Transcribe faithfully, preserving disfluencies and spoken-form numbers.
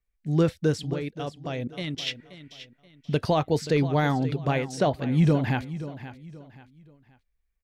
lift this weight up by an inch, the clock will stay wound by itself, and you don't have to.